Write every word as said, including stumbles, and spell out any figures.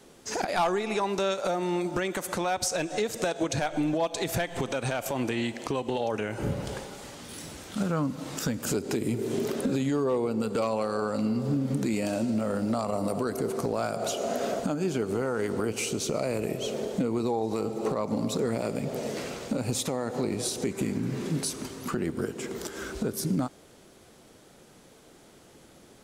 are really on the um, brink of collapse, and if that would happen, what effect would that have on the global order? I don't think that the, the euro and the dollar and the yen are not on the brink of collapse. Now, these are very rich societies, you know, with all the problems they're having. Uh, historically speaking, it's pretty rich. That's not